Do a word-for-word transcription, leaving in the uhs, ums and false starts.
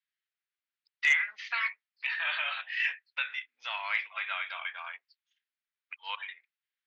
Chính xác. Tất nhiên, giỏi, giỏi, giỏi, giỏi, giỏi. Rồi.